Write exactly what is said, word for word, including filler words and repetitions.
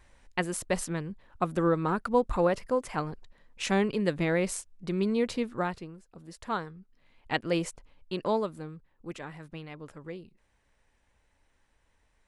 as a specimen of the remarkable poetical talent shown in the various diminutive writings of this time, at least in all of them which I have been able to read.